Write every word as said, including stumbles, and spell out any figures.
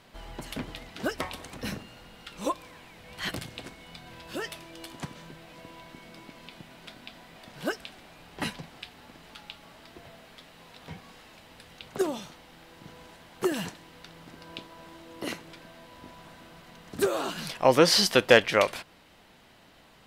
Oh, this is the dead drop.